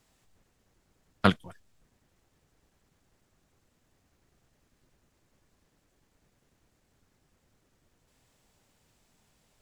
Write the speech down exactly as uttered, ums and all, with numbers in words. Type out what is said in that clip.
tal cual.